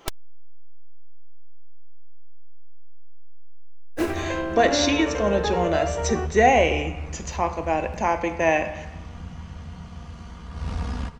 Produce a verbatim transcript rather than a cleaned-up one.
But she is going to join us today to talk about a topic that